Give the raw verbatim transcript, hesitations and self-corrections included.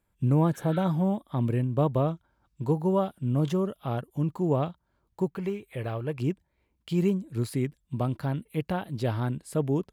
ᱱᱚᱣᱟ ᱪᱷᱟᱰᱟ ᱦᱚᱸ, ᱟᱢᱨᱮᱱ ᱵᱟᱵᱟᱼᱜᱚᱜᱚᱣᱟᱜ ᱱᱚᱡᱚᱨ ᱟᱨ ᱩᱱᱠᱩᱣᱟᱜ ᱠᱩᱠᱞᱤ ᱮᱲᱟᱣ ᱞᱟᱹᱜᱤᱫ ᱠᱤᱨᱤᱧ ᱨᱩᱥᱤᱫ ᱵᱟᱝᱠᱷᱟᱱ ᱮᱴᱟᱜ ᱡᱟᱦᱟᱸᱱ ᱥᱟᱹᱵᱩᱫ